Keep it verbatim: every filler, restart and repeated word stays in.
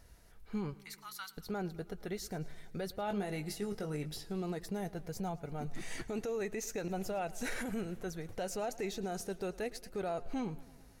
Hmm. Izklausās pēc manis, bet tad tur izskan bez pārmērīgas jūtalības. Man liekas, nē, tad tas nav par mani. Un tūlīt izskan mans vārds. Tas bija tā svārstīšanās ar to tekstu, kurā hmm,